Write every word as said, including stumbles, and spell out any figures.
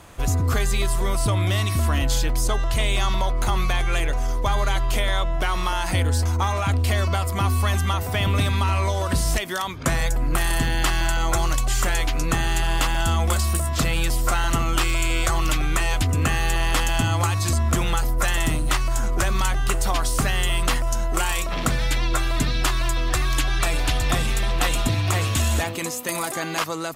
Crazy it's ruined so many friendships. Okay, I'm gonna come back later. Why would I care about my haters? All I care about's my friends, my family, and my Lord and Savior. I'm back now, on the track now. West Virginia's finally on the map now. I just do my thing, let my guitar sing. Like, hey, hey, hey, hey. Back in this thing like I never left